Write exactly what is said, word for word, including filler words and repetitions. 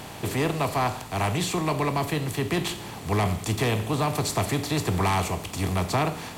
Verina fa raha misy olona mbola mahafeno fepetra mbola midika ihany koa zany fa tsy tafetotra izy dia mbola azo ampidirina tsara